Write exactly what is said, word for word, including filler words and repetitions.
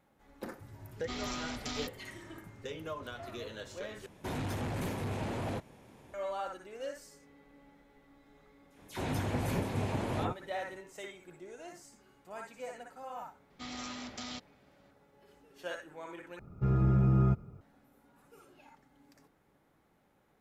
They know not to get. They know not to get in a stranger. You're allowed to do this? Mom and Dad didn't say you could do this? Why'd you get in the car? Should I, you want me to bring...